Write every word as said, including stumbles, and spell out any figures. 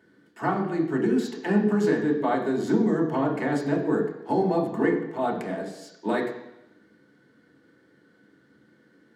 Proudly produced and presented by the Zoomer Podcast Network, home of great podcasts like